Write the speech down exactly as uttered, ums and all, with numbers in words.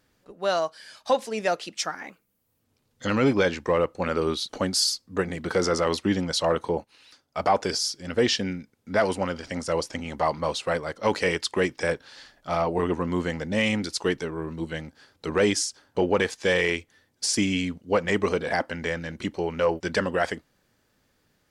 will. Hopefully they'll keep trying. And I'm really glad you brought up one of those points, Brittany, because as I was reading this article about this innovation, that was one of the things I was thinking about most, right? Like, okay, it's great that uh, we're removing the names. It's great that we're removing the race. But what if they see what neighborhood it happened in and people know the demographic